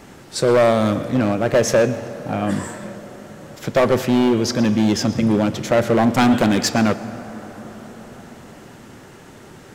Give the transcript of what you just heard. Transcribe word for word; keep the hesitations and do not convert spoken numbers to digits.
So, uh, you know, like I said, um, photography was going to be something we wanted to try for a long time, kind of expand our